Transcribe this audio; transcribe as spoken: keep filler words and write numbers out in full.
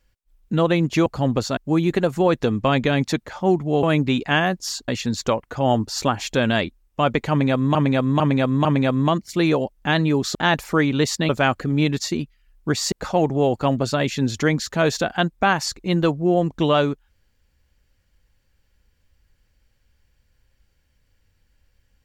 not enjoy conversation? Well, you can avoid them by going to Cold War the ads dot com slash donate. By becoming a mumming a mumming a mumming a monthly or annual ad-free listening of our community, receive Cold War Conversations drinks coaster and bask in the warm glow.